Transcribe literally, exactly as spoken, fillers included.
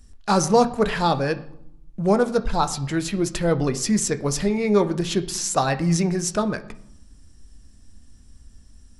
As luck would have it, one of the passengers who was terribly seasick was hanging over the ship's side, easing his stomach.